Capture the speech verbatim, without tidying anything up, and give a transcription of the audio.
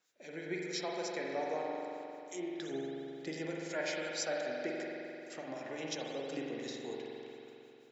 Every week, shoppers can log on into Delivered Fresh website and pick from a range of locally produced food.